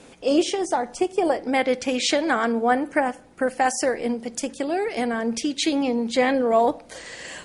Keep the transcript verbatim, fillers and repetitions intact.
Asia's articulate meditation on one prof- professor in particular and on teaching in general